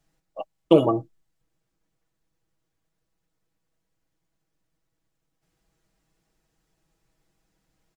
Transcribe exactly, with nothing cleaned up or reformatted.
动吗？